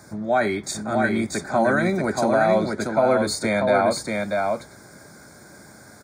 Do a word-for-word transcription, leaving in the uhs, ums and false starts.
white underneath the coloring, which allows the color to stand out.